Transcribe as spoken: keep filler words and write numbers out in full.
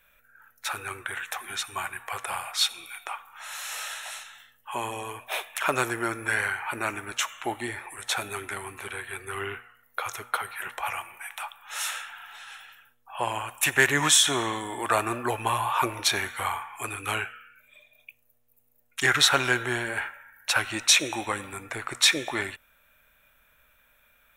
찬양대를 통해서 많이 받았습니다. 어, 하나님의 은혜, 하나님의 축복이 우리 찬양대원들에게 늘 가득하기를 바랍니다. 어, 디베리우스라는 로마 황제가 어느 날 예루살렘에 자기 친구가 있는데 그 친구에게